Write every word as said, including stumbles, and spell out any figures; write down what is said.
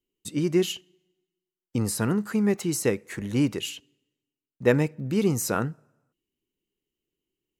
cüz'idir, insanın kıymeti ise küllidir. Demek bir insan